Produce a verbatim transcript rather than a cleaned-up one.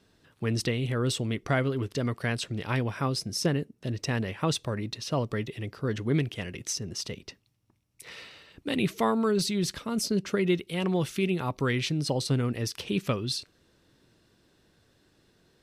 Wednesday, Harris will meet privately with Democrats from the Iowa House and Senate, then attend a House party to celebrate and encourage women candidates in the state. Many farmers use concentrated animal feeding operations, also known as C A F Os,